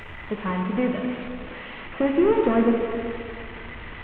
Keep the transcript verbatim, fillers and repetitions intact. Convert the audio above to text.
the time to do this. So if you enjoyed this